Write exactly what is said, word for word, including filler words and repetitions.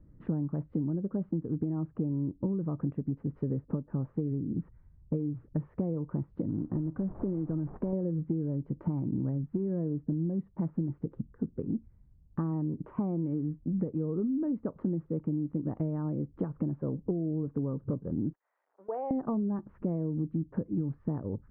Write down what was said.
Flying question. One of the questions that we've been asking all of our contributors to this podcast series is a scale question. And the question is on a scale of zero to ten, where zero is the most pessimistic you could be, and ten is that you're the most optimistic and you think that A I is just going to solve all of the world's problems. Where on that scale would you put yourself?